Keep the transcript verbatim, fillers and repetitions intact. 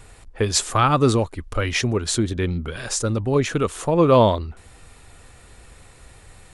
His father's occupation would have suited him best, and the boy should have followed on.